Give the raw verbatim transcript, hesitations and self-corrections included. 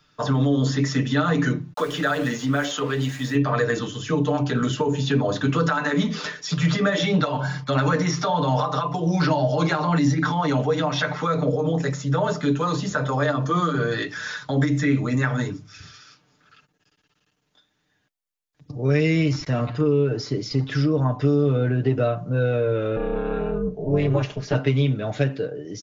À partir du moment où on sait que c'est bien et que, quoi qu'il arrive, les images seraient diffusées par les réseaux sociaux autant qu'elles le soient officiellement. Est-ce que toi, tu as un avis? Si tu t'imagines dans, dans la voie des stands, en drapeau rouge, en regardant les écrans et en voyant à chaque fois qu'on remonte l'accident, est-ce que toi aussi, ça t'aurait un peu euh, embêté ou énervé? Oui, c'est un peu, c'est, c'est toujours un peu euh, le débat. Euh, oui, moi, je trouve ça pénible, mais en fait,